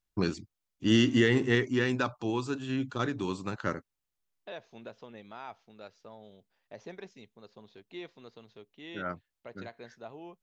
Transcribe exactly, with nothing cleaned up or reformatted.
mesmo. E, e, e- e ainda posa de caridoso, né, cara? É, Fundação Neymar, Fundação. É sempre assim, Fundação não sei o quê, Fundação não sei o quê, É, pra é. tirar a criança da rua.